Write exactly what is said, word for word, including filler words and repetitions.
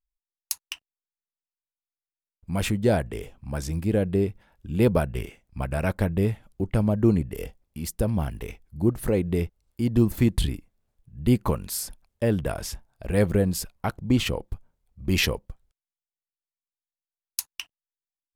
Mashujaa Day, Mazingira Day, Labor Day, Madaraka Day, Utamaduni Day, Easter Monday, Good Friday, Idul Fitri, Deacons, Elders, Reverends, Archbishop, Bishop.